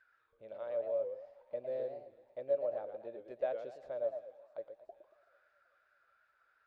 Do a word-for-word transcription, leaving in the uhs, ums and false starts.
in Iowa, and then and then what happened? Did it, did that just kind of like